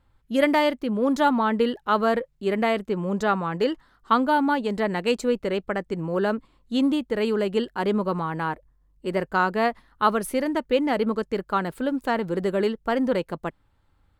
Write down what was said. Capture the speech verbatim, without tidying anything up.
இரண்டாயிரத்தி மூன்றாம் ஆண்டில் அவர் இரண்டாயிரத்தி மூன்றாம் ஆண்டில் ஹங்காமா என்ற நகைச்சுவை திரைப்படத்தின் மூலம் இந்தி திரையுலகில் அறிமுகமானார், இதற்காக அவர் சிறந்த பெண் அறிமுகத்திற்கான ஃபிலிம்பேர் விருதுகளில் பரிந்துரைக்கப்பட்டார்.